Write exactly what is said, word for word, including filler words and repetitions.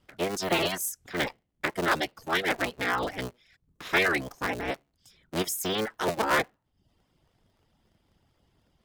in today's kind of economic climate right now and hiring climate, we've seen a lot